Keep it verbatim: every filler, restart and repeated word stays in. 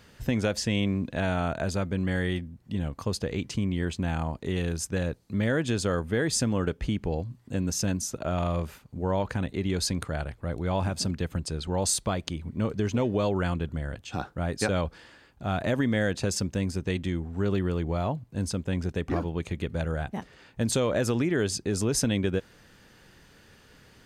things I've seen uh, as I've been married, you know, close to eighteen years now, is that marriages are very similar to people in the sense of we're all kind of idiosyncratic, right? We all have some differences. We're all spiky. No, there's no well-rounded marriage, huh. right? Yep. So uh, every marriage has some things that they do really, really well and some things that they probably yeah. could get better at. Yeah. And so as a leader is, is listening to this,